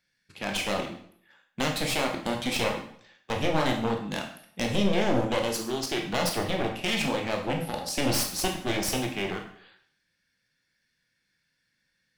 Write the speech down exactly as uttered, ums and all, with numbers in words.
of cash value. Not too shabby, not too shabby. But he wanted more than that. And he knew that as a real estate investor, he would occasionally have windfalls. He was specifically a syndicator